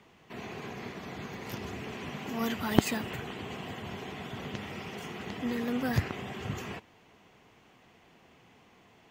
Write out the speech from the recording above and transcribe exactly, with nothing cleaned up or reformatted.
और भाई साहब लंबा